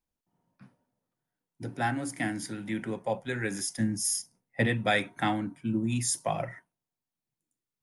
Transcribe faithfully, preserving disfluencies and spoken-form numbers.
The plan was cancelled due to a popular resistance headed by Count Louis Sparre.